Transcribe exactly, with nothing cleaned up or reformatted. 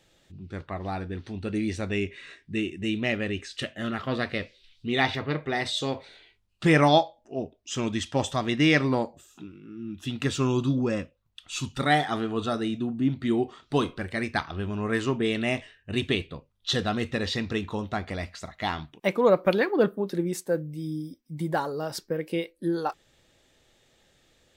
per parlare del punto di vista dei, dei, dei Mavericks, cioè è una cosa che mi lascia perplesso, però oh, sono disposto a vederlo finché sono due. Su tre avevo già dei dubbi in più, poi per carità avevano reso bene, ripeto, c'è da mettere sempre in conto anche l'extracampo. Ecco, allora parliamo dal punto di vista di, di Dallas, perché la...